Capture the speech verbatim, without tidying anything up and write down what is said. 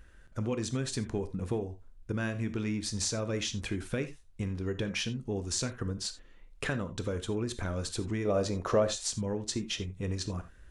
And what is most important of all, the man who believes in salvation through faith in the redemption or the sacraments cannot devote all his powers to realizing Christ's moral teaching in his life.